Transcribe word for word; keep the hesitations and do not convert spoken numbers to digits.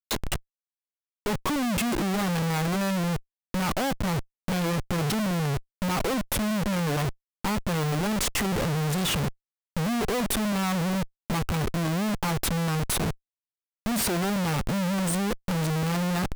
Okonjo Iweala na-arụ ọrụ na ọkwa Director General na otu mba ụwa akpọrọ World Trade Organization, bụ otu na-ahụ maka iwu atụmatụ, usoro na nhazi azụmahịa